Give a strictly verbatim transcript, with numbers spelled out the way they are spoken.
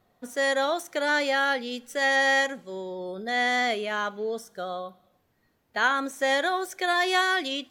Se rozkrajali czerwone jabłusko, tam se rozkrajali